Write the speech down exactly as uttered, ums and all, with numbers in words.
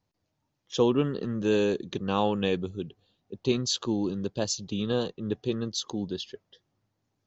Children in the Genoa neighborhood attend school in the Pasadena Independent School District.